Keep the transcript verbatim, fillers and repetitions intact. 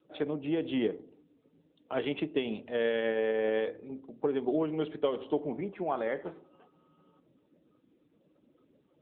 no dia a dia. A gente tem, é, por exemplo, hoje no hospital eu estou com vinte e um alertas.